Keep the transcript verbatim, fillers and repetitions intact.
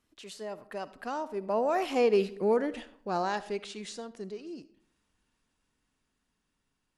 Get yourself a cup of coffee, boy, Haiti ordered, while I fix you something to eat.